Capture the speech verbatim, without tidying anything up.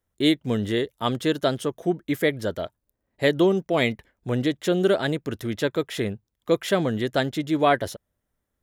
एक म्हणजे, आमचेर तांचो खूब इफॅक्ट जाता. हे दोन पॉयंट, म्हणजे चंद्र आनी पृथ्वीच्या कक्षेंत, कक्षा म्हणजे तांची जी वाट आसा.